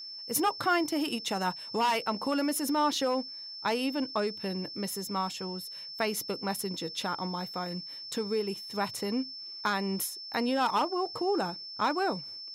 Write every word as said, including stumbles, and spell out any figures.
It's not kind to hit each other. Right, I'm calling Missus Marshall. I even open Missus Marshall's Facebook Messenger chat on my phone to really threaten. And, and you know, I will call her. I will.